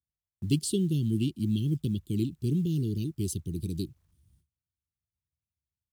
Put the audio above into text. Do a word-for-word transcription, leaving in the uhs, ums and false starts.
திக்சொங்கா மொழி இம்மாவட்ட மக்களில் பெரும்பாலோரால் பேசப்படுகிறது.